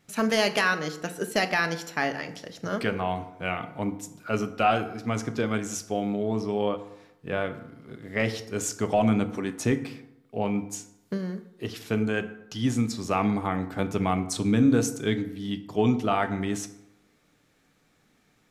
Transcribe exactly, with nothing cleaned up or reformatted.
Das haben wir ja gar nicht. Das ist ja gar nicht Teil eigentlich, ne? Genau, ja. Und also da, ich meine, es gibt ja immer dieses Bon mot so, ja, Recht ist geronnene Politik. Und mhm. ich finde, diesen Zusammenhang könnte man zumindest irgendwie grundlagenmäßig